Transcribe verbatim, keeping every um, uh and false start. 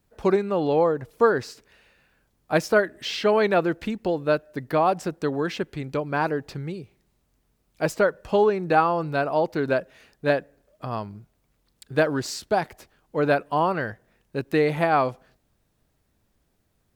putting the Lord first, I start showing other people that the gods that they're worshiping don't matter to me. I start pulling down that altar, that that um, that respect or that honor that they have